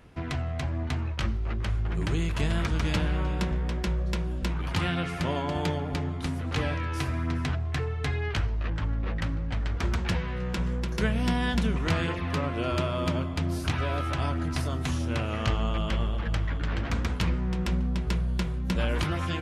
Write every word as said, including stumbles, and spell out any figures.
We can't forget, we can't afford to forget. Grand array of products that our consumption. There's nothing